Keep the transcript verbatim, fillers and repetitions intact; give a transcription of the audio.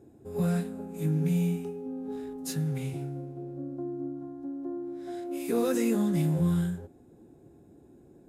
what you mean to me. You're the only one.